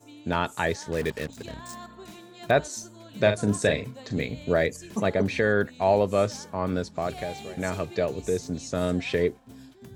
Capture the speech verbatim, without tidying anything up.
not isolated incidents. That's that's insane to me, right? Like, I'm sure all of us on this podcast right now have dealt with this in some shape,